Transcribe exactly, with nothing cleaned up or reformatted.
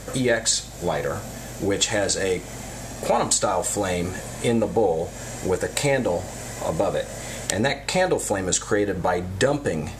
E X lighter, which has a quantum style flame in the bowl with a candle above it. And that candle flame is created by dumping